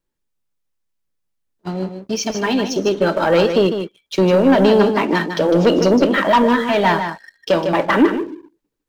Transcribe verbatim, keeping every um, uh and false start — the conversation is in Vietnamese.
Ờ, đi xe máy thì chị đi được. Ở đấy thì chủ yếu là đi ngắm cảnh à? Kiểu vịnh giống vịnh Hạ Long á hay là kiểu bãi tắm?